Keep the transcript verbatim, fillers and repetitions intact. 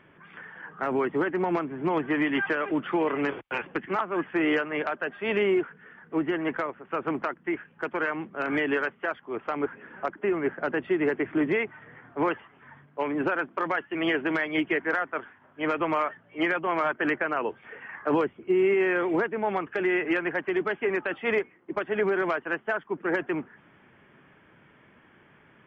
А вось у гэты момант зноў з'явіліся ў чорным спецназаўцы, і яны атачылі іх, удзельнікаў, скажем так, тых, которые мелі расцяжку, самых актыўных, атачылі гэтых людзей. Вось, зараз, прабачце, мяне здымае нейкі аператор невядома, невядомага тэлеканалу. Вось, і ў гэты момант, калі яны хацелі пасець, атачылі і пачалі вырываць расцяжку, пры гэтым